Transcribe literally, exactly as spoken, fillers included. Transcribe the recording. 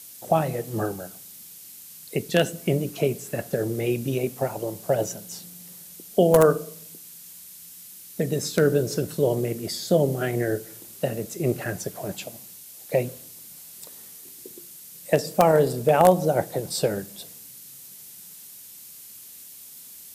quiet murmur. It just indicates that there may be a problem present, or the disturbance in flow may be so minor that it's inconsequential, okay? As far as valves are concerned,